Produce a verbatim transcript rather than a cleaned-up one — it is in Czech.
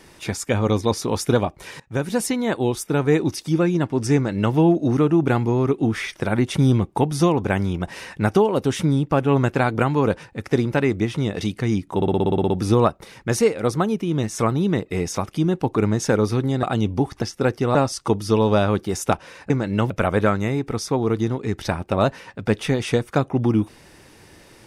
Českého rozhlasu Ostrava. Ve Vřesině u Ostravy uctívají na podzim novou úrodu brambor už tradičním kobzol braním. Na to letošní padl metrák brambor, kterým tady běžně říkají kobzole. Mezi rozmanitými slanými i sladkými pokrmy se rozhodně ani bucht neztratila z kobzolového těsta. Nové pravidelně pro svou rodinu i přátele peče šéfka klubu